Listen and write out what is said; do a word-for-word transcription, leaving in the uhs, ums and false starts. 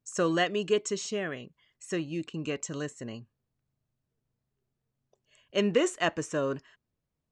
So let me get to sharing so you can get to listening. In this episode,